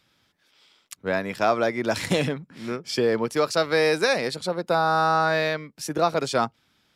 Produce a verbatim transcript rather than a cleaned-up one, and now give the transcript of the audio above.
ואני חייב להגיד לכם, שהם הוציאו עכשיו זה, יש עכשיו את הסדרה החדשה,